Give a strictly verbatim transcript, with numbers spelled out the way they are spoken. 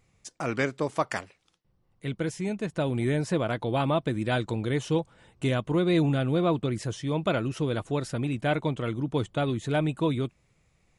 Alberto Facal. El presidente estadounidense Barack Obama pedirá al Congreso que apruebe una nueva autorización para el uso de la fuerza militar contra el grupo Estado Islámico y otros